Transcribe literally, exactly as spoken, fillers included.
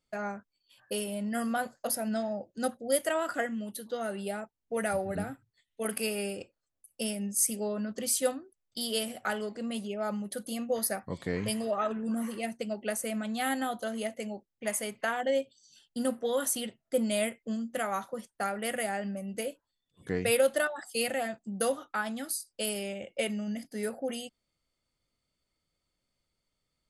sea, eh, normal, o sea, no, no pude trabajar mucho todavía por Ujú. ahora porque en, sigo nutrición y es algo que me lleva mucho tiempo. O sea, Ok, tengo algunos días tengo clase de mañana, otros días tengo clase de tarde y no puedo así tener un trabajo estable realmente, ok, pero trabajé real- dos años eh, en un estudio jurídico